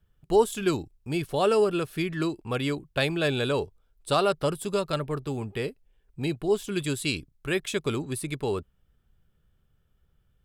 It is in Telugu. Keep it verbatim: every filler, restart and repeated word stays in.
పోస్టులు మీ ఫాలోవర్ల ఫీడ్లు మరియు టైమ్లైన్లలో చాలా తరచుగా కనపడుతూ ఉంటే, మీ పోస్టులు చూసి ప్రేక్షకులు విసిగిపోవ.